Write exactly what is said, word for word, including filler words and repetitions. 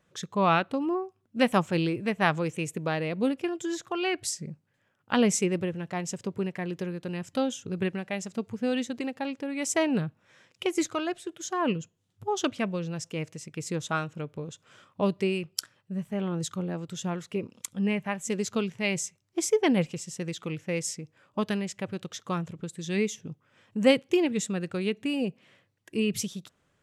τοξικό άτομο δεν θα, ωφελεί, δεν θα βοηθήσει την παρέα. Μπορεί και να τους δυσκολέψει. Αλλά εσύ δεν πρέπει να κάνεις αυτό που είναι καλύτερο για τον εαυτό σου. Δεν πρέπει να κάνεις αυτό που θεωρείς ότι είναι καλύτερο για σένα. Και δυσκολέψει τους άλλους. Πόσο πια μπορείς να σκέφτεσαι κι εσύ ως άνθρωπος ότι δεν θέλω να δυσκολεύω τους άλλους και ναι, θα έρθει σε δύσκολη θέση. Εσύ δεν έρχεσαι σε δύσκολη θέση όταν έχεις κάποιο τοξικό άνθρωπο στη ζωή σου. Δε, τι είναι πιο σημαντικό, γιατί η ψυχική